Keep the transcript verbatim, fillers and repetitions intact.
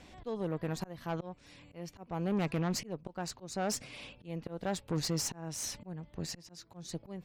todo lo que nos ha dejado esta pandemia, que no han sido pocas cosas, y entre otras pues esas, bueno, pues esas consecuencias